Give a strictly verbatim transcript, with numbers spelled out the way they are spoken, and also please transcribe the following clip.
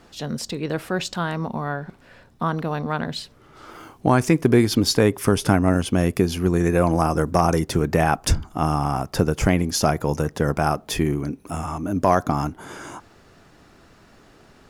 to either first-time or ongoing runners? Well, I think the biggest mistake first-time runners make is really they don't allow their body to adapt uh, to the training cycle that they're about to um, embark on.